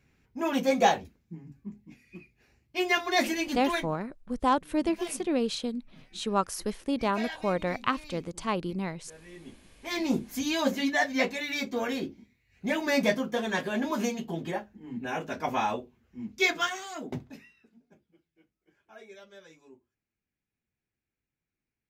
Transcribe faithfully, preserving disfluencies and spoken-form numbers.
Therefore, without further consideration, she walked swiftly down the corridor after the tidy nurse.